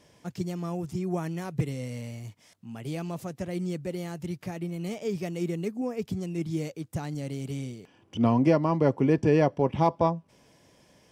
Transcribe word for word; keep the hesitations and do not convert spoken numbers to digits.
Akenya mauthi wa nambere maria mafatarainie mbere ya thirikari nene eiganeire niguo ikinyanirie itanya riri. Tunaongea mambo ya kuleta airport hapa.